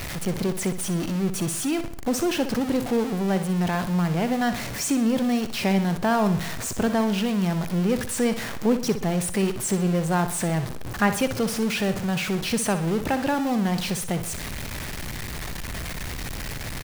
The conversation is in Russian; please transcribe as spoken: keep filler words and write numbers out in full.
тридцать ю ти си услышат рубрику Владимира Малявина «Всемирный Чайнатаун» с продолжением лекции о китайской цивилизации. А те, кто слушает нашу часовую программу на частоте